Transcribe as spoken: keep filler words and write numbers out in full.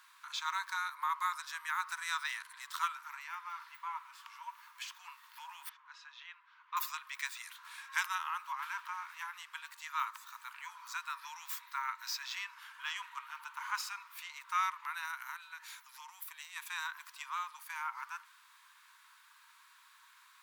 شراكة مع بعض الجامعات الرياضية لإدخال الرياضة لبعض السجون باش تكون ظروف السجين أفضل بكثير. هذا عنده علاقة يعني بالاكتظاظ، خاطر اليوم زاد الظروف نتاع السجين لا يمكن أن تتحسن في إطار معناها الظروف اللي هي فيها اكتظاظ وفيها عدد